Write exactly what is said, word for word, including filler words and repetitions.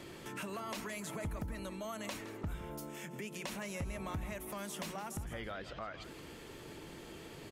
Alarm rings, wake up in the morning. Biggie playing in my headphones from last. Hey guys, alright.